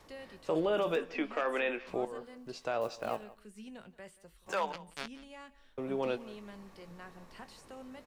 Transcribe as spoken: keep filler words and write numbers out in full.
It's a little bit too carbonated for this style of stout. So, we want to